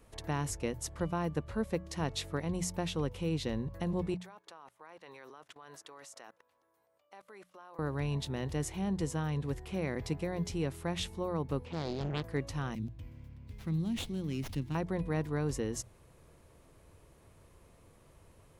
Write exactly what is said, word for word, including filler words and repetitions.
baskets provide the perfect touch for any special occasion, and will be dropped off right on your loved one's doorstep. Every flower arrangement is hand-designed with care to guarantee a fresh floral bouquet in record time. From lush lilies to vibrant red roses,